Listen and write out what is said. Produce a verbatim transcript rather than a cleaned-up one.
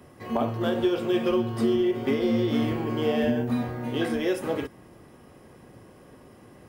Маг надежный друг тебе и мне, известно где.